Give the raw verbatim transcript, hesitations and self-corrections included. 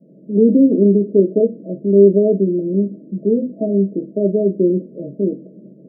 Leading indicators of labor demand do point to further gains ahead.